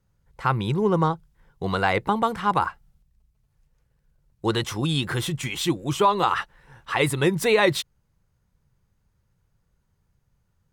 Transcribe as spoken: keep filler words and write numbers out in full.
他迷路了吗？我们来帮帮他吧。我的厨艺可是举世无双啊，孩子们最爱吃。